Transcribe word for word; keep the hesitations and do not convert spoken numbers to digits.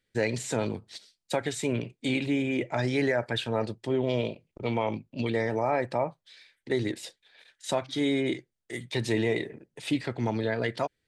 É insano. Só que assim, ele aí ele é apaixonado por, um, por uma mulher lá e tal. Beleza. Só que, eh, quer dizer, ele é- fica com uma mulher lá e tal.